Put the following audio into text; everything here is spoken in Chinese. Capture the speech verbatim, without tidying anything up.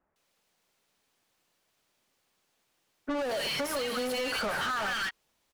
对，所以我觉得有点可怕了。